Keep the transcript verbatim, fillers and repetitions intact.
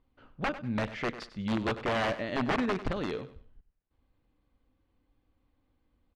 What metrics do you look at, and what do they tell you?